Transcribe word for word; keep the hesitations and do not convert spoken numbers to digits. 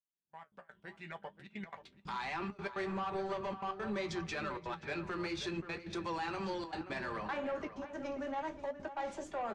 Picking up a peanut. I am the very model of a modern major general of information, vegetable, animal, and mineral. I know the kings of England and I quote the Vice Historical.